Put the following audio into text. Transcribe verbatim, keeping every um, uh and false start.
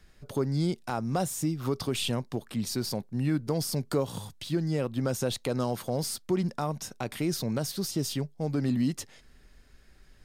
Apprenez à masser votre chien pour qu'il se sente mieux dans son corps. Pionnière du massage canin en France, Pauline Arndt a créé son association en deux mille huit.